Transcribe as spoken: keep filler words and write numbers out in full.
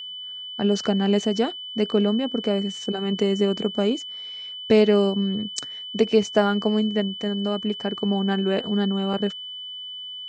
a los canales allá de Colombia, porque a veces solamente es de otro país, pero mm, de que estaban como intentando aplicar como una, lue- una nueva